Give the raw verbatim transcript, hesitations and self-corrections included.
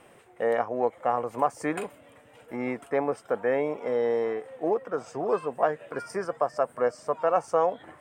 é a rua Carlos Marcílio, e temos também é, outras ruas no bairro que precisam passar por essa operação.